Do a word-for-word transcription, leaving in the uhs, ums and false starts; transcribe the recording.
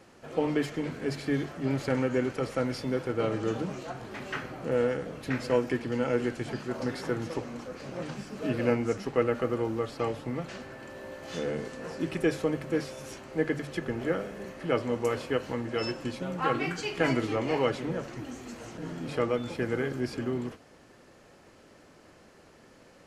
on beş gün Eskişehir Yunus Emre Devlet Hastanesi'nde tedavi gördüm. Ee, tüm sağlık ekibine ayrıca teşekkür etmek isterim. Çok ilgilendiler, çok alakadar oldular sağ olsunlar. Ee, iki test, son iki test negatif çıkınca plazma bağışı yapmam müdahale ettiği için geldim. Kendi rızamla bağışımı yaptım. İnşallah bir şeylere vesile olur.